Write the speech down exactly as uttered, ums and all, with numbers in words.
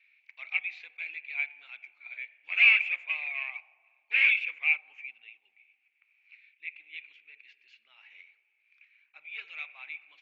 और अब इससे पहले की आयत में आ चुका है वला शफा, कोई शफाअत मुफीद नहीं होगी। लेकिन ये कि उसमें एक इस्तिस्ना है। अब ये जरा बारीक